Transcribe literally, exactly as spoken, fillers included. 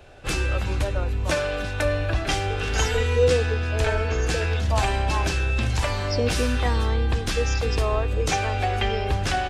amoeba dot com. Check-in time in this resort is one p m